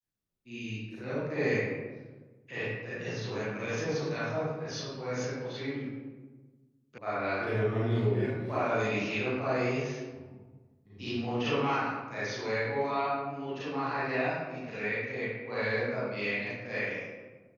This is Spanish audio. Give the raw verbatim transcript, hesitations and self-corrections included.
Y creo que este, en sus empresas y en su casa eso puede ser posible para, Tener un amigo bien. para dirigir un país y Ujú. mucho más. Eh, Su ego va mucho más allá y cree que puede también este,